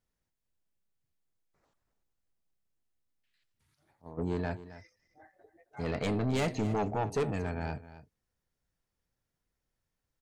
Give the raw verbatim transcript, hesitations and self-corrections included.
Ồ, vậy là vậy là em đánh giá chuyên môn của ông sếp này là, là